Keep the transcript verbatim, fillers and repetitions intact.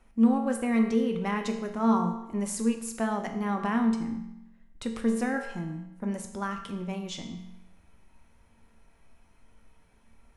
Nor was there indeed magic withal in the sweet spell that now bound him, to preserve him from this black invasion.